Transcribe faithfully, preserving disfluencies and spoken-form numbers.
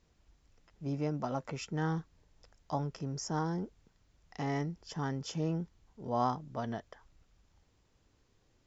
Vivian Balakrishnan Ong Kim Seng and Chan Cheng Wah Bernard